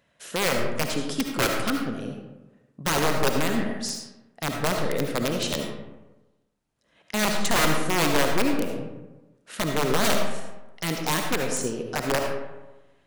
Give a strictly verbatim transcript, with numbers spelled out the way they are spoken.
Fear that you keep good company by your good manners and better information, and to infer your reading from the length and accuracy of your